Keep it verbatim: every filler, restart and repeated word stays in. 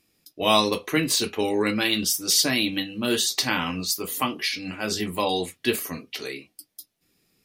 While the principle remains the same in most towns, the function has evolved differently.